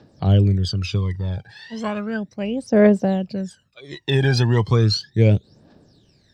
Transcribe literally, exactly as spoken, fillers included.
island or some shit like that. Is that a real place or is that just? It is a real place. Yeah.